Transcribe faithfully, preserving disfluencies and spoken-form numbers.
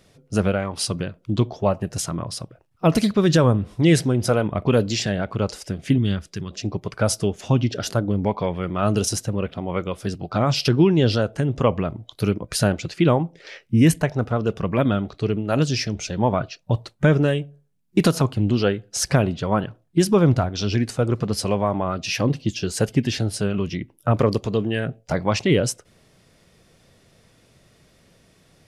zawierają w sobie dokładnie te same osoby. Ale tak jak powiedziałem, nie jest moim celem akurat dzisiaj, akurat w tym filmie, w tym odcinku podcastu wchodzić aż tak głęboko w meandry systemu reklamowego Facebooka, szczególnie, że ten problem, który opisałem przed chwilą, jest tak naprawdę problemem, którym należy się przejmować od pewnej i to całkiem dużej skali działania. Jest bowiem tak, że jeżeli Twoja grupa docelowa ma dziesiątki czy setki tysięcy ludzi, a prawdopodobnie tak właśnie jest,